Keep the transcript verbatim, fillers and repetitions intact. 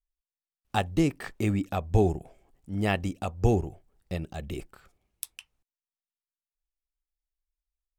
Adek ewi aboro nyadi aboro en adek.